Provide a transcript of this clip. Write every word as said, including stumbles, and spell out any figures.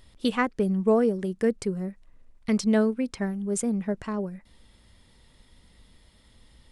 He had been royally good to her, and no return was in her power.